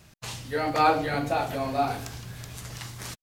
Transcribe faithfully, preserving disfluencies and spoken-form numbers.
You're on bottom, you're on top, you're on live.